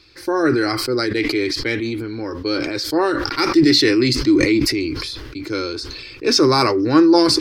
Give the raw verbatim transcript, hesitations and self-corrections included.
further, I feel like they could expand it even more. But as far, I think they should at least do eight teams because it's a lot of one-loss